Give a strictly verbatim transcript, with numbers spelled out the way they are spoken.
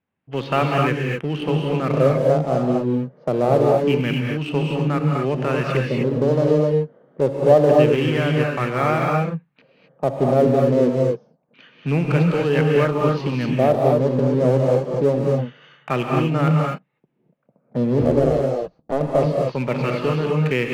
Bosá me le puso una renta a mi salario y me puso una cuota de siete mil dólares, los cuales debía de pagar a final de mes. Nunca estuve de acuerdo, sin embargo, no tenía otra opción alguna en una de las tantas conversaciones que